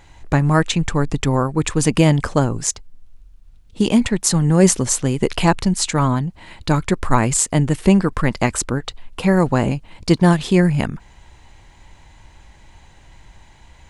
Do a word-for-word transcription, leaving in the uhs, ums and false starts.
by marching toward the door, which was again closed. He entered so noiselessly that Captain Strawn, Doctor Price, and the fingerprint expert, Carraway, did not hear him.